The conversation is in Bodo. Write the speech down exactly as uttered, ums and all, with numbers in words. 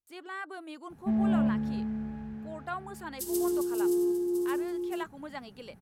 जेब्लाबो मेगनखौ बलआव लाखि। कर्टआव मोसानायखौ बन्द खालाम आरो खेलाखौ मोजाङै गेले।